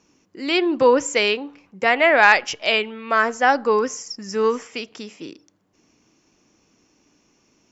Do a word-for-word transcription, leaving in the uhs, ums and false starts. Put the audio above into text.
Lim Bo Seng Danaraj and Masagos Zulkifli